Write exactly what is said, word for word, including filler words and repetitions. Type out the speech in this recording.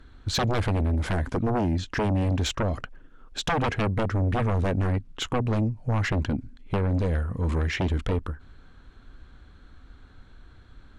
significant in the fact that Louise, dreamy and distraught, stood at her bedroom bureau that night, scribbling Washington here and there over a sheet of paper.